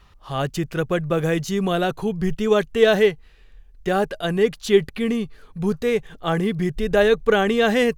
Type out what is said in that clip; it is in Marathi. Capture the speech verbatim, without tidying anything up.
हा चित्रपट बघायची मला खूप भीती वाटते आहे. त्यात अनेक चेटकिणी, भुते आणि भीतीदायक प्राणी आहेत.